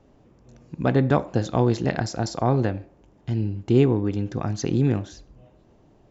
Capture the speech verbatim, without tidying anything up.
but the doctors always let us ask all them and they were willing to answer emails